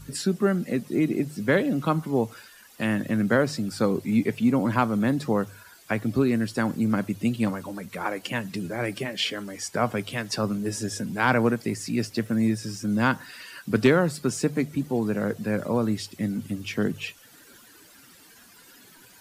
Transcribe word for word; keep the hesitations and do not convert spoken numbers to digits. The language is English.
It's super, it, it, it's very uncomfortable and, and embarrassing. So you, if you don't have a mentor, I completely understand what you might be thinking. I'm like, oh my God, I can't do that. I can't share my stuff. I can't tell them this, this, and that. Or what if they see us differently, this, this, and that. But there are specific people that are, that, or at least in, in church,